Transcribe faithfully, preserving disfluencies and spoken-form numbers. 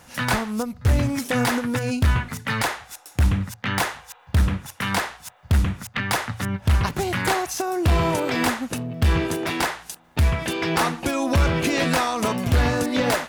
Come and bring them to me. I've been gone so long. I've been working on a plan, yeah.